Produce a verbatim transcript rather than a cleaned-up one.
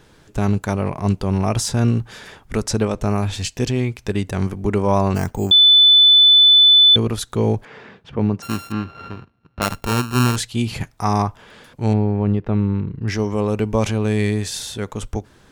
Kapitán Karl Anton Larsen v roce devatenáct set čtyři, který tam vybudoval nějakou obrovskou s pomocí parků morských a o, oni tam žo velrybařili s, jako spok-